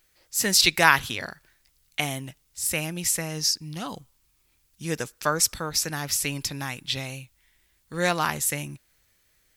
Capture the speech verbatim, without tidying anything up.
since you got here? And Sammy says, no, you're the first person I've seen tonight, Jay. Realizing